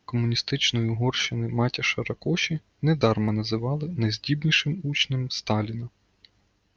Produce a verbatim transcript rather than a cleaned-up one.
комуністичної Угорщини Матяша Ракоші недарма називали найздібнішим учнем Сталіна.